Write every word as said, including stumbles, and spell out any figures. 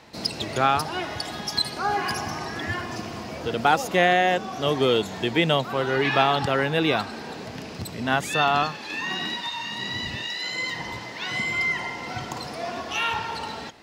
Uga to the basket, no good. Divino for the rebound, Arenelia. Inasa.